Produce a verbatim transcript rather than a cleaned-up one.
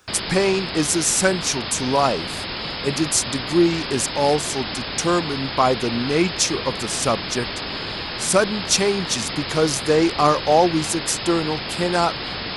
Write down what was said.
Pain is essential to life, and its degree is also determined by the nature of the subject. Sudden changes, because they are always external, cannot